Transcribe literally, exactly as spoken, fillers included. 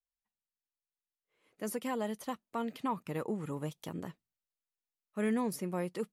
Den så kallade trappan knakade oroväckande. Har du någonsin varit uppe